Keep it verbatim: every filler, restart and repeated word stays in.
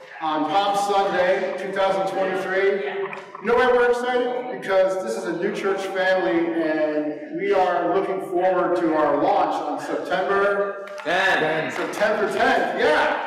On Palm Sunday, two thousand twenty-three. You know why we're excited? Because this is a new church family, and we are looking forward to our launch on September tenth. September tenth, yeah.